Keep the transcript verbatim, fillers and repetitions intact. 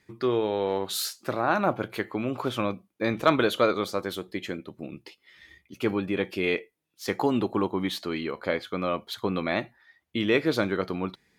Molto strana perché comunque sono entrambe le squadre sono state sotto i cento punti, il che vuol dire che secondo quello che ho visto io, ok, secondo, secondo me i Lakers hanno giocato molto